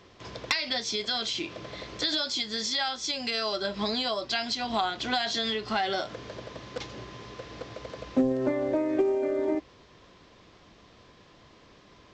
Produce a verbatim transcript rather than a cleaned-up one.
爱的协奏曲，这首曲子是要献给我的朋友张修华，祝他生日快乐。